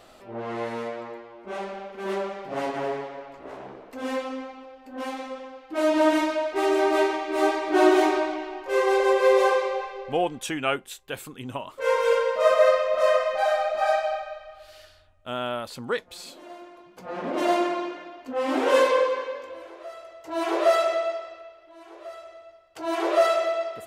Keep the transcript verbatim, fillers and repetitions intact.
More than two notes, definitely not. Uh, some rips.